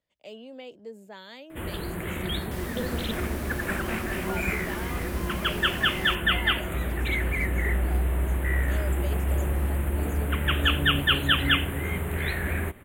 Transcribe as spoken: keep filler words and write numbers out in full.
and you make design based decisions.